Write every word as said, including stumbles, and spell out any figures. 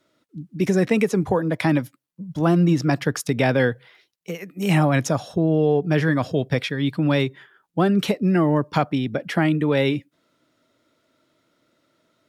because I think it's important to kind of blend these metrics together, it, you know, and it's a whole, measuring a whole picture. You can weigh one kitten or puppy, but trying to weigh